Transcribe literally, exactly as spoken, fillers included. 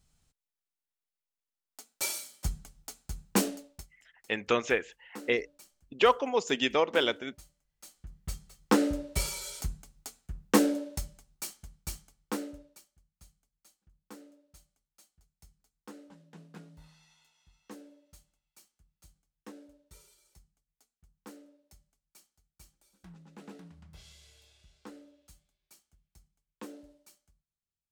Entonces, eh, yo como seguidor de la...